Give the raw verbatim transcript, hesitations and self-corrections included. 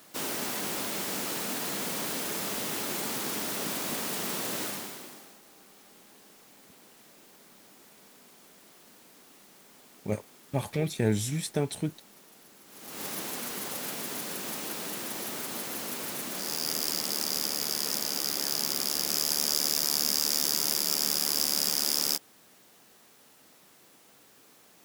Ouais. Par contre, il y a juste un truc.